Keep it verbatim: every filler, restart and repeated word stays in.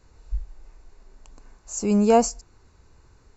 свинья степа